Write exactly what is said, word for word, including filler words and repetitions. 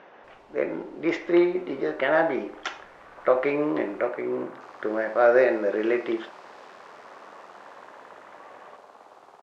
Then these three teachers cannot be talking and talking to my father and the relatives.